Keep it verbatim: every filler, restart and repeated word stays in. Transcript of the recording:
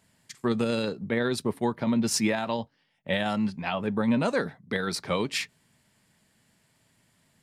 for the Bears before coming to Seattle, and now they bring another Bears coach.